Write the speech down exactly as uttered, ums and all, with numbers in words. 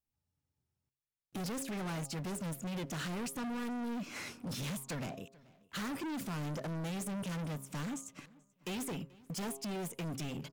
You just realized your business needed to hire someone yesterday. How can you find amazing candidates fast? Easy. Just use Indeed.